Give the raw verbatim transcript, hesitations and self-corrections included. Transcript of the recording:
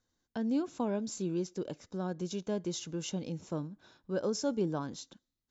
A new forum series to explore digital distribution in film will also be launched